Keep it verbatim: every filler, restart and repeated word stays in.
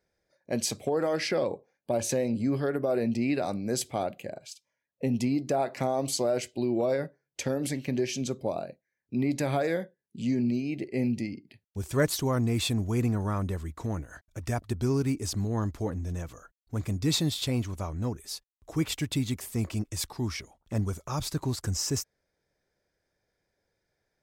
And support our show by saying you heard about Indeed on this podcast. Indeed.com slash Blue Wire. Terms and conditions apply. Need to hire? You need Indeed. With threats to our nation waiting around every corner, adaptability is more important than ever. When conditions change without notice, quick strategic thinking is crucial. And with obstacles consistent...